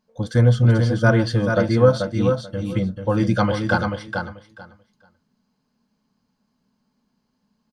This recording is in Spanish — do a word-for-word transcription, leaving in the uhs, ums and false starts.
cuestiones universitarias y educativas y, en fin, política mexicana mexicana.